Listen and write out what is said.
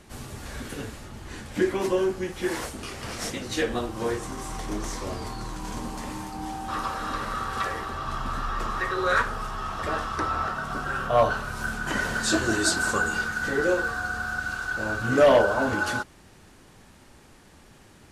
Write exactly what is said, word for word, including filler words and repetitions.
Ficou louco, tio. In chipmunk voices. It was fun. Take a look. Oh. Somebody is funny. Turtle? Uh, no, I don't need to.